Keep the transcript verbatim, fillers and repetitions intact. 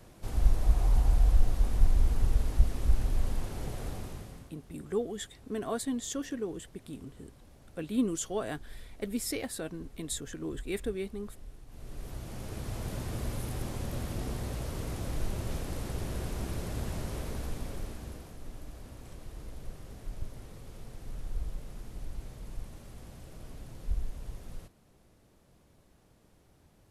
En biologisk, men også en sociologisk begivenhed. Og lige nu tror jeg, at vi ser sådan en sociologisk eftervirkning.